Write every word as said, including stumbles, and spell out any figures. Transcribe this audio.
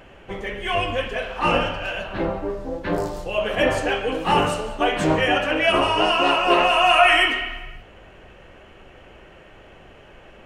Mit dem Jungen der Alte, vor Behetzter und Hass, eins kehrte dir heim.